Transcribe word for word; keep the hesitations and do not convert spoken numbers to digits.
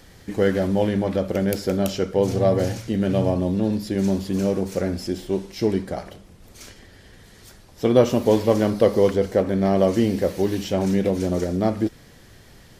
kojega molimo da prenese naše pozdrave imenovanom nunciju monsignoru Francisu Čulikaru. Srdačno pozdravljam također kardinala Vinka Puljića, umirovljenoga nadbiskupa